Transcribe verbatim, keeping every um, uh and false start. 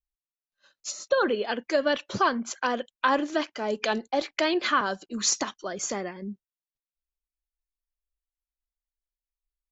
Stori ar gyfer plant ar arddegau gan Ergain Haf yw Stablau Seren.